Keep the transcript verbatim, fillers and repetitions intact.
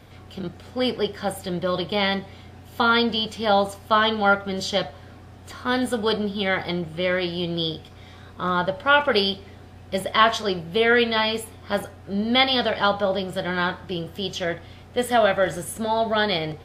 Completely custom built again. Fine details, fine workmanship, tons of wood in here, and very unique. Uh, the property is actually very nice, has many other outbuildings that are not being featured. This, however, is a small run-in